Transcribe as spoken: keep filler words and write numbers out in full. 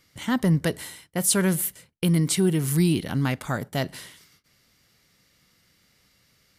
happened. But that's sort of an intuitive read on my part, that